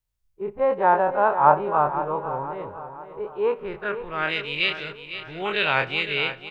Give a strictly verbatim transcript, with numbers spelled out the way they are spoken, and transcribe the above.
इत्थे ज़्यादातर आदिवासी लोग रौंह्दे न ते एह् खेतर पुराने दिनें च गोंड राजे दे